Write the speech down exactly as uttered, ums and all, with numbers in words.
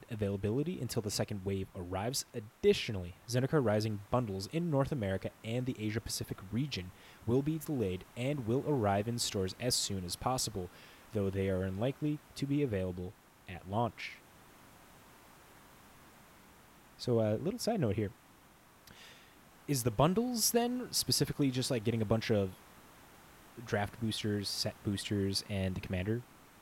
availability until the second wave arrives. Additionally, Zendikar Rising bundles in North America and the Asia-Pacific region will be delayed and will arrive in stores as soon as possible, though they are unlikely to be available at launch. So a uh, little side note here. Is the bundles then specifically just like getting a bunch of draft boosters, set boosters, and the commander